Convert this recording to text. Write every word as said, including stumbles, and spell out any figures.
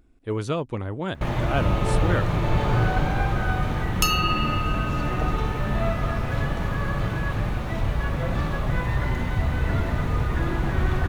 It was up when I went. God, I swear.